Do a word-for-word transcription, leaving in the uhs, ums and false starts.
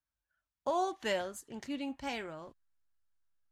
All bills, including payroll,